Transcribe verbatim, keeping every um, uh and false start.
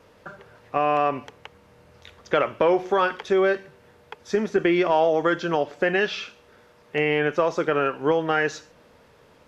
Um, it's got a bow front to it. Seems to be all original finish, and it's also got a real nice